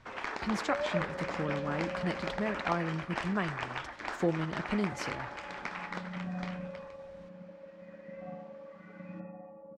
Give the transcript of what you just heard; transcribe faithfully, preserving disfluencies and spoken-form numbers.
Construction of the causeway connected Merritt Island with the mainland, forming a peninsula.